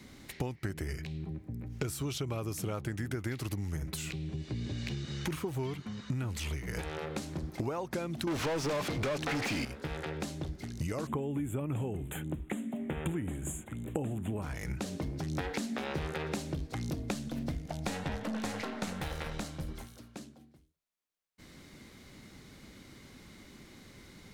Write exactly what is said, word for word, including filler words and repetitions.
ponto pt. A sua chamada será atendida dentro de momentos. Por favor, não desligue. Welcome to vozoff ponto pt. Your call is on hold. Please hold line.